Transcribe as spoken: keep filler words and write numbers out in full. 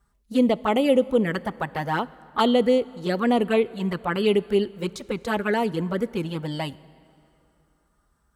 இந்த படையெடுப்பு நடத்தப்பட்டதா அல்லது யவனர்கள் இந்த படையெடுப்பில் வெற்றி பெற்றார்களா என்பது தெரியவில்லை.